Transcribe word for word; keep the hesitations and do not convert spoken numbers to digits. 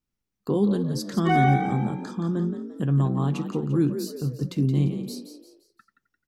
Golden has commented on the common etymological roots of the two names.